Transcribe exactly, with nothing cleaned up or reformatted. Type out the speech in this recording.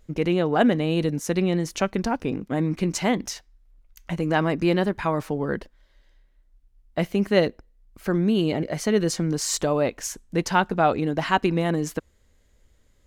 getting a lemonade and sitting in his truck and talking. I'm content. I think that might be another powerful word. I think that for me, and I studied this from the Stoics, they talk about, you know, the happy man is the